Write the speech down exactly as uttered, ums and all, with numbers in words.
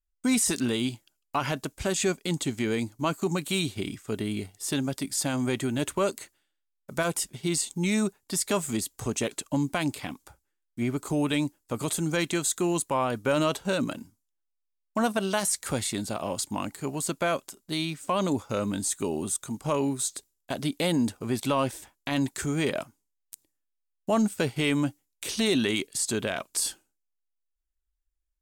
Recently, I had the pleasure of interviewing Michael McGeehee for the Cinematic Sound Radio Network about his new Discoveries project on Bandcamp, re-recording Forgotten Radio scores by Bernard Herrmann. One of the last questions I asked Michael was about the final Herrmann scores composed at the end of his life and career. One for him clearly stood out.